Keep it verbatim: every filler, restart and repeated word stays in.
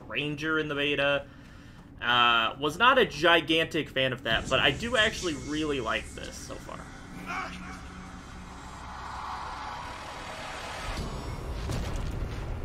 Ranger in the beta. Uh, was not a gigantic fan of that, but I do actually really like this so far.